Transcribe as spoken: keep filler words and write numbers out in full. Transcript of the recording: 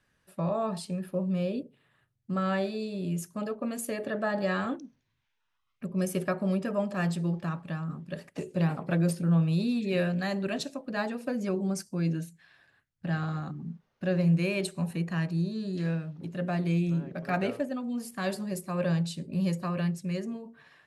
forte, me formei, mas quando eu comecei a trabalhar, eu comecei a ficar com muita vontade de voltar para para gastronomia, né? Durante a faculdade eu fazia algumas coisas para para vender de confeitaria e trabalhei, Ai, que acabei legal. fazendo alguns estágios no restaurante, em restaurantes mesmo,